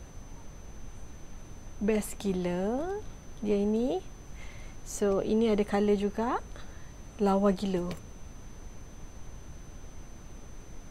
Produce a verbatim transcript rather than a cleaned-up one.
Best gila dia ini. So ini ada colour juga, lawa gila.